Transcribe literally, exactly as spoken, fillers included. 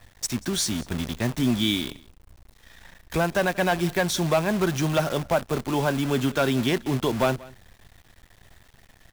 institusi pendidikan tinggi. Kelantan akan agihkan sumbangan berjumlah empat perpuluhan lima juta ringgit untuk bantuan